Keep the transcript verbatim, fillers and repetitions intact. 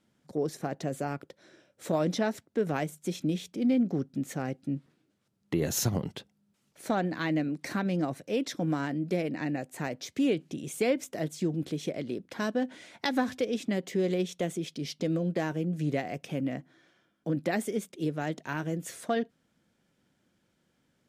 Großvater sagt, Freundschaft beweist sich nicht in den guten Zeiten. Der Sound. Von einem Coming-of-Age-Roman, der in einer Zeit spielt, die ich selbst als Jugendliche erlebt habe, erwarte ich natürlich, dass ich die Stimmung darin wiedererkenne. Und das ist Ewald Arends voll